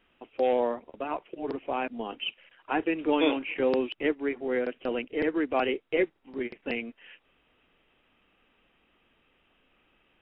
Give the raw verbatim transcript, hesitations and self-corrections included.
for about four to five months. I've been going on shows everywhere, telling everybody everything.